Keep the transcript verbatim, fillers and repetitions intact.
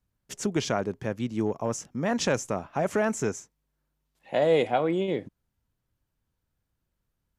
zugeschaltet per Video aus Manchester. Hi Francis. Hey, how are you?